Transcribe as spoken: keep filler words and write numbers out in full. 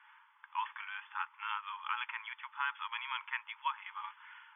ausgelöst hat. Ne? Also alle kennen YouTube-Hypes, aber niemand kennt die Urheber.